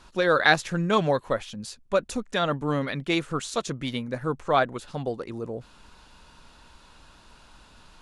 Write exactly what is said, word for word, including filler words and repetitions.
Blair asked her no more questions, but took down a broom and gave her such a beating that her pride was humbled a little.